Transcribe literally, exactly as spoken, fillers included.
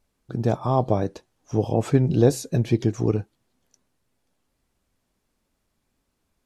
in der Arbeit, woraufhin Less entwickelt wurde.